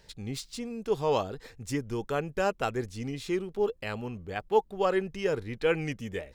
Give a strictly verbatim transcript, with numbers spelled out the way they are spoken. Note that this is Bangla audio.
নিশ্চিন্ত হওয়ার যে দোকানটা তাদের জিনিসের ওপর এমন ব্যাপক ওয়ারেন্টি আর রিটার্ণ নীতি দেয়।